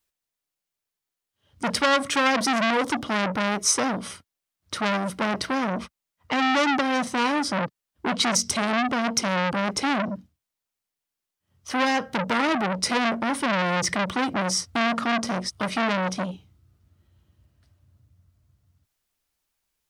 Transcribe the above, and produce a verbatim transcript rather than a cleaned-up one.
The twelve tribes is multiplied by itself, twelve by twelve, and then by a thousand, which is ten by ten by ten. Throughout the Bible, ten often means completeness in the context of humanity.